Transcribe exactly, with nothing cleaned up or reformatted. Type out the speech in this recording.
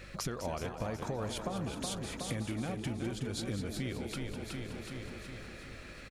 Their audit by correspondence and do not do business in the field.